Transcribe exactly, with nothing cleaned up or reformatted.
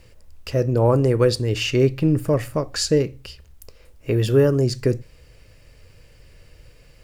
Kidding on, he wasn't shaking for fuck's sake. He was wearing his good